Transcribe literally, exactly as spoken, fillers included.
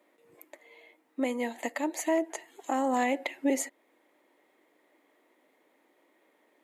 Many of the campsites are lined with